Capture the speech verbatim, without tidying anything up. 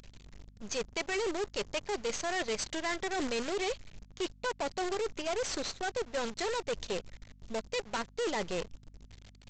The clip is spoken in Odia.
ଯେତେବେଳେ ମୁଁ କେତେକ ଦେଶର ରେଷ୍ଟୁରାଣ୍ଟର ମେନୁରେ କୀଟ ପତଙ୍ଗରୁ ତିଆରି ସୁସ୍ୱାଦୁ ବ୍ୟଞ୍ଜନ ଦେଖେ, ମୋତେ ବାନ୍ତି ଲାଗେ।